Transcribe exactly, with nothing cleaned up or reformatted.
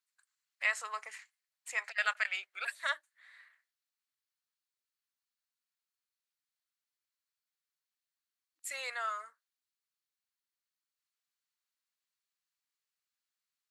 Eso es lo que siento de la película. Sí, no.